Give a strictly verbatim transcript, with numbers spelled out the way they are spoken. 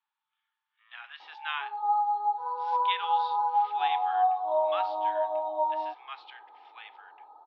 Now this is not Skittles flavored mustard. This is mustard flavored